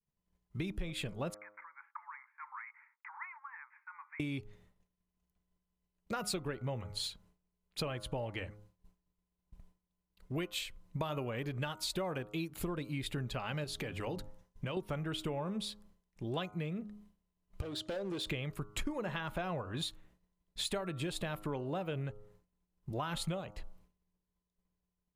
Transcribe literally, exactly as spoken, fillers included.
Be patient. Let's get through the scoring summary to relive some of the not so great moments tonight's ball game, which, by the way, did not start at eight thirty Eastern Time as scheduled. No thunderstorms, lightning, postponed this game for two and a half hours. Started just after eleven last night.